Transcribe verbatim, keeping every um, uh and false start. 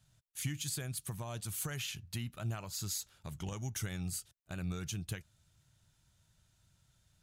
FutureSense provides a fresh, deep analysis of global trends and emergent tech.